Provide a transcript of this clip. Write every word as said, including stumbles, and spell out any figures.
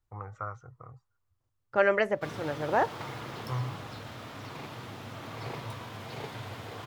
Comenzás entonces. Con nombres de personas, ¿verdad? Ujú.